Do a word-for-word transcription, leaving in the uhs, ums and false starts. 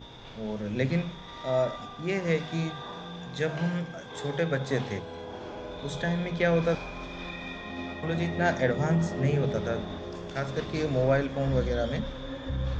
और लेकिन अ, ये है कि जब हम छोटे बच्चे थे, उस टाइम में क्या होता, टेक्नोलॉजी इतना एडवांस नहीं होता था, खास करके मोबाइल फ़ोन वगैरह में।